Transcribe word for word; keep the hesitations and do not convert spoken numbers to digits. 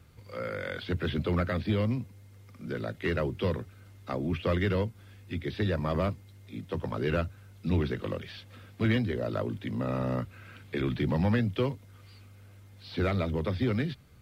eh, se presentó una canción de la que era autor Augusto Algueró y que se llamaba, y toco madera, Nubes de Colores. Muy bien, llega la última, el último momento, se dan las votaciones.